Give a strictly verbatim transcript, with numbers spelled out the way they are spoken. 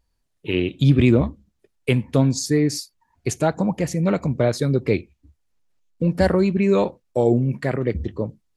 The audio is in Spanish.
eh, híbrido. Entonces, estaba como que haciendo la comparación de, ok, un carro híbrido o un carro eléctrico.